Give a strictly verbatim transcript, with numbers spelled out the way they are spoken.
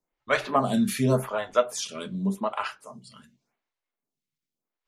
Möchte man einen fehlerfreien Satz schreiben, muss man achtsam sein.